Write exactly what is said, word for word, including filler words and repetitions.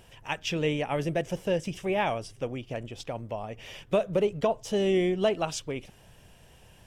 Actually, I was in bed for thirty-three hours for the weekend just gone by. But but it got to late last week.